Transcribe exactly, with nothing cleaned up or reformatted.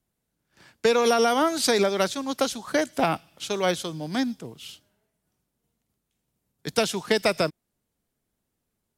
Pero la alabanza y la adoración no está sujeta solo a esos momentos. Está sujeta también